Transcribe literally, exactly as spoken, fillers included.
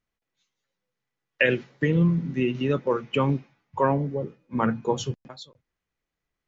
El film, dirigido por John Cromwell, marcó su paso a la fama.